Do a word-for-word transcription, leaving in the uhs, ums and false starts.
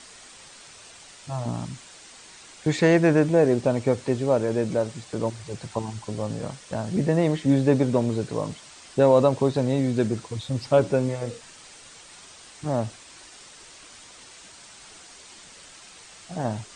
Ha. Şu şeyi de dediler ya, bir tane köfteci var ya, dediler ki işte domuz eti falan kullanıyor. Yani bir de neymiş? Yüzde bir domuz eti varmış. Ya o adam koysa niye yüzde bir koysun zaten yani. Ha. Ha.